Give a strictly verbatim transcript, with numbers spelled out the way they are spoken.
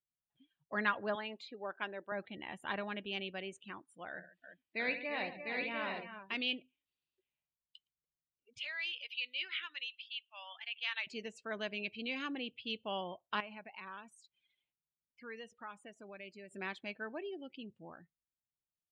or not willing to work on their brokenness. I don't want to be anybody's counselor. Very, Very good. good. Very yeah. good. Yeah. I mean, Terry, if you knew how many people, and again, I do this for a living, if you knew how many people I have asked through this process of what I do as a matchmaker, what are you looking for?